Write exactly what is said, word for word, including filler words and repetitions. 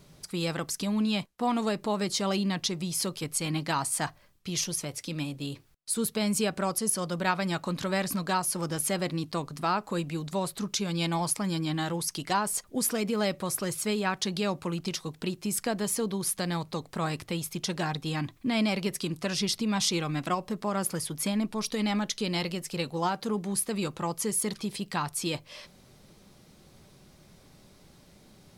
Evropske unije ponovo je povećala inače visoke cene gasa, pišu svetski mediji. Suspenzija procesa odobravanja kontroverznog gasovoda Severni tok dva, koji bi udvostručio njeno oslanjanje na ruski gas, usledila je posle sve jače geopolitičkog pritiska da se odustane od tog projekta, ističe Guardian. Na energetskim tržištima širom Evrope porasle su cene pošto je nemački energetski regulator obustavio proces sertifikacije.